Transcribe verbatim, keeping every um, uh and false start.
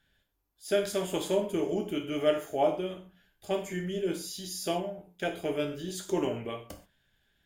cinq cent soixante route de Valfroide, trente-huit mille six cent quatre-vingt-dix Colombes